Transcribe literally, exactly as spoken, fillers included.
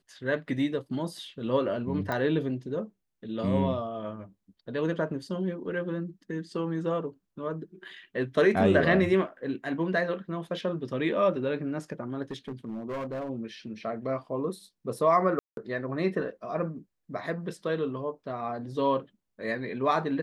راب جديدة في مصر، اللي هو الألبوم مم. بتاع ريليفنت ده، اللي هو مم. الأغنية بتاعت نفسهم يبقوا ريليفنت، نفسهم يظهروا الواد- طريقة ايوه الأغاني ايوه. دي م- الألبوم ده عايز أقول لك إن هو فشل بطريقة لدرجة الناس كانت عمالة تشتم في الموضوع ده، ومش مش عاجباها خالص. بس هو عمل يعني أغنية ال- أنا بحب ستايل اللي هو بتاع الزار، يعني الوعد اللي